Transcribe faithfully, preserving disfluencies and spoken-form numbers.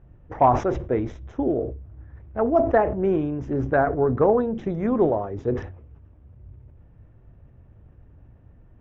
process-based tool. Now what that means is that we're going to utilize it